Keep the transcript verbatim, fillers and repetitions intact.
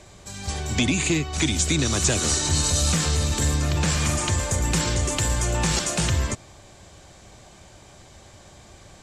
Dirige Cristina Machado.